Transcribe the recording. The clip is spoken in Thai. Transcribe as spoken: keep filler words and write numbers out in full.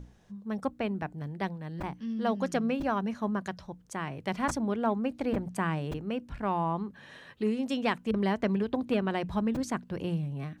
มันก็เป็นแบบนั้นดังนั้นแหละเราก็จะไม่ยอมให้เขามากระทบใจแต่ถ้าสมมุติเราไม่เตรียมใจไม่พร้อมหรือจริงๆอยากเตรียมแล้วแต่ไม่รู้ต้องเตรียมอะไรเพราะไม่รู้จักตัวเองอย่างเงี้ย